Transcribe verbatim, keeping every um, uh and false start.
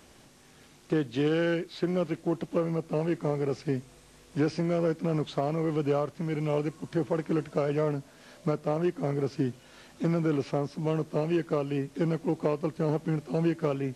ਤੇ ਜੇ ਸਿੰਘਾਂ ਤੇ ਕੁੱਟ ਪਵੇ ਮੈਂ ਤਾਂ ਵੀ ਕਾਂਗਰਸੀ, ਜੇ ਸਿੰਘਾਂ ਦਾ ਇਤਨਾ ਨੁਕਸਾਨ ਹੋਵੇ, ਵਿਦਿਆਰਥੀ ਮੇਰੇ ਨਾਲ ਦੇ ਪੁੱਠੇ ਫੜ ਕੇ ਲਟਕਾਏ ਜਾਣ ਮੈਂ ਤਾਂ ਵੀ ਕਾਂਗਰਸੀ, ਇਹਨਾਂ ਦੇ ਲਾਇਸੈਂਸ ਬਣ ਤਾਂ ਵੀ ਅਕਾਲੀ, ਇਹਨਾਂ ਕੋਲ ਕਾਤਲ ਚਾਹਾਂ ਪੀਣ ਤਾਂ ਵੀ ਅਕਾਲੀ।